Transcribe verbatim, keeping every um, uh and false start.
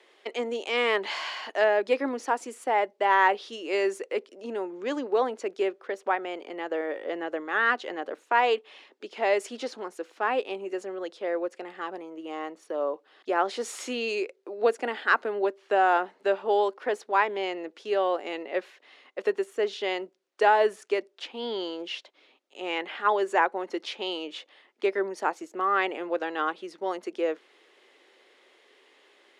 In the end, uh, Gegard Mousasi said that he is, you know, really willing to give Chris Weidman another another match, another fight, because he just wants to fight and he doesn't really care what's going to happen in the end. So, yeah, let's just see what's going to happen with the the whole Chris Weidman appeal, and if if the decision does get changed, and how is that going to change Gegard Mousasi's mind, and whether or not he's willing to give